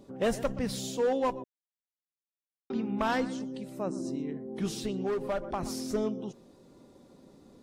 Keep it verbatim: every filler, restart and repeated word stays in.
esta pessoa sabe mais o que fazer, que o Senhor vai passando